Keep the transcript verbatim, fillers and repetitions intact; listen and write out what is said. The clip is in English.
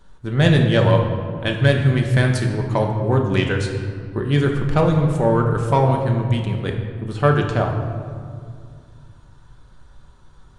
The men in yellow, and men whom he fancied were called ward leaders, were either propelling him forward or following him obediently. It was hard to tell.